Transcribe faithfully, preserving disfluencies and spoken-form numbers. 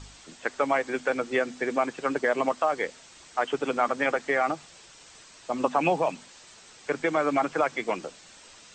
ശക്തമായ രീതിയിൽ തന്നെ ചെയ്യാൻ തീരുമാനിച്ചിട്ടുണ്ട്. കേരളമൊട്ടാകെ ആശുപത്രിയിൽ നടന്നു കിടക്കുകയാണ്. നമ്മുടെ സമൂഹം കൃത്യമായി അത് മനസ്സിലാക്കിക്കൊണ്ട്